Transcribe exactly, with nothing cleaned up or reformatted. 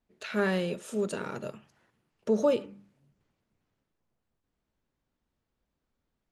太复杂的，不会。